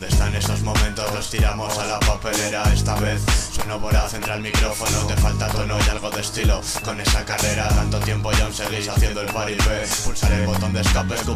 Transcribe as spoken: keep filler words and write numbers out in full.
Están esos momentos, los tiramos a la papelera. Esta vez sueno voraz entre el micrófono. Te falta tono y algo de estilo con esa carrera. Tanto tiempo ya aún seguís haciendo el paripé. Pulsar el botón de escape.